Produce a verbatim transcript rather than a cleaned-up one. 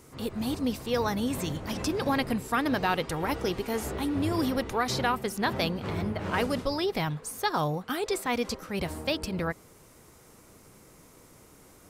It made me feel uneasy. I didn't want to confront him about it directly because I knew he would brush it off as nothing and I would believe him. So I decided to create a fake Tinder account.